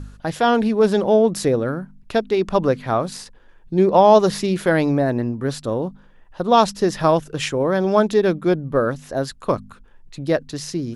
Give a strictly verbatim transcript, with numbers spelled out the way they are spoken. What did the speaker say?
I found he was an old sailor, kept a public house, knew all the seafaring men in Bristol, had lost his health ashore and wanted a good berth as cook to get to sea.